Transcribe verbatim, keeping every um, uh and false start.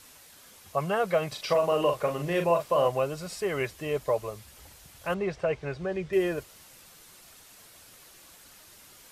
I'm now going to try my luck on a nearby farm where there's a serious deer problem. Andy has taken as many deer